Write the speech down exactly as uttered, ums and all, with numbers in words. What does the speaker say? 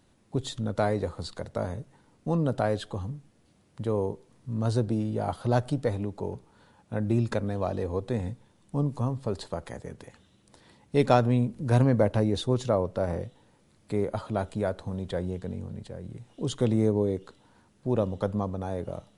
कुछ नताइज अख़ज़ करता है, उन नताइज को हम जो मज़हबी या अखलाकी पहलू को डील करने वाले होते हैं उनको हम फ़लसफ़ा कह देते हैं। एक आदमी घर में बैठा ये सोच रहा होता है कि अखलाकियात होनी चाहिए कि नहीं होनी चाहिए, उसके लिए वो एक पूरा मुकदमा बनाएगा,